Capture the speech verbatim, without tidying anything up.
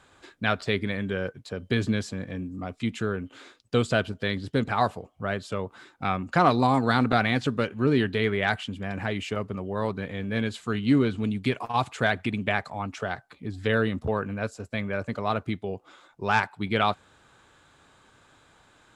now taking it into to business and, and my future and those types of things. It's been powerful, right? So um, kind of long roundabout answer, but really your daily actions, man, how you show up in the world. And then it's for you is when you get off track, getting back on track is very important. And that's the thing that I think a lot of people lack. We get off